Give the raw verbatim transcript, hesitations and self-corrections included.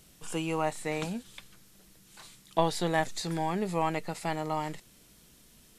of the U S A. Also left to mourn Veronica Fenelon and